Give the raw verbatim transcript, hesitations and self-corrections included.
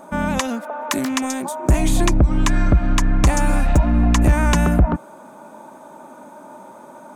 The imagination, yeah, yeah.